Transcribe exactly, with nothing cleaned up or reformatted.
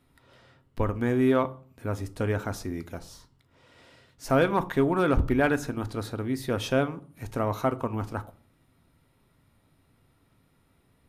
por medio de las historias hasídicas. Sabemos que uno de los pilares en nuestro servicio a Hashem es trabajar con nuestras